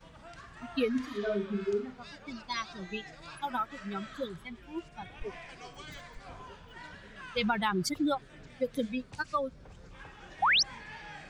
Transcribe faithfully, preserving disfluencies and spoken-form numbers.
Ý kiến trả lời chủ yếu là do các chuyên gia thẩm định, sau đó được nhóm trưởng xem xét và cục. Để bảo đảm chất lượng, việc chuẩn bị các câu